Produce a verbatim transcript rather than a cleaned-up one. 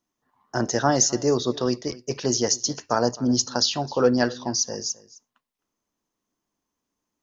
Un terrain est cédé aux autorités ecclésiastiques par l'administration coloniale française.